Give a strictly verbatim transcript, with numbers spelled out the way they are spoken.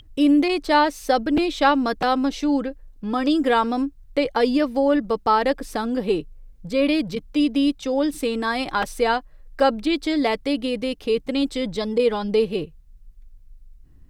इं'दे चा सभनें शा मता मश्हूर मणिग्रामम् ते अय्यवोल बपारक संघ हे, जेह्ड़े जित्ती दी चोल सेनाएं आसेआ कब्जे च लैते गेदे खेतरें च जंदे रौंह्‌दे हे।